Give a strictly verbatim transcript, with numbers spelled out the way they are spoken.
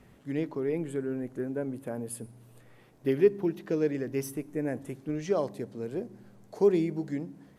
Güney Kore en güzel örneklerinden bir tanesi. Devlet politikalarıyla desteklenen teknoloji altyapıları Kore'yi bugün